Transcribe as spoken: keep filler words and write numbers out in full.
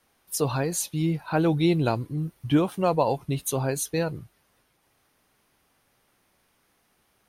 Nicht so heiß wie Halogenlampen, dürfen aber auch nicht so heiß werden.